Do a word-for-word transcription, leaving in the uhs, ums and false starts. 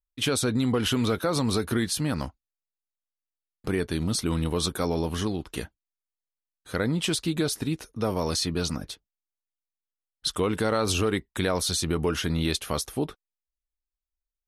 Сейчас одним большим заказом закрыть смену. При этой мысли у него закололо в желудке. Хронический гастрит давал о себе знать. Сколько раз Жорик клялся себе больше не есть фастфуд,